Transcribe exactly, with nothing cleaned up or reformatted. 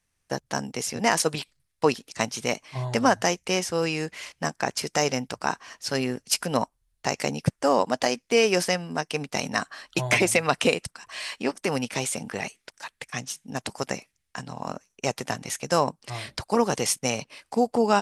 だったんですよね。遊びっぽい感じで。で、まああ大抵そういうなんか中大連とかそういう地区の大会に行くと、まあ大抵予選負けみたいな、あ、いっかい戦負けとか、よくてもにかい戦ぐらいとかって感じなとこで、あの、やってたんですけど、はい。ところがですね、高校が